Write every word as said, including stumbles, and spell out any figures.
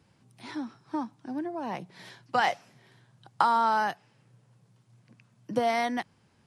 Huh, huh, I wonder why. But uh, then